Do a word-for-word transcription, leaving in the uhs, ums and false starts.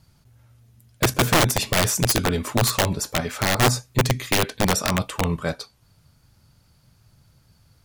Es befindet sich meistens über dem Fußraum des Beifahrers integriert in das Armaturenbrett.